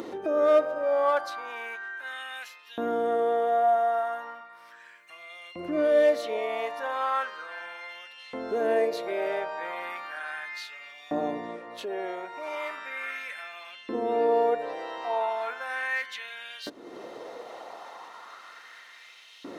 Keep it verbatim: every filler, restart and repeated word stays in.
of what he has done. Oh, praise ye the Lord, thanksgiving and song to him be our God, all ages.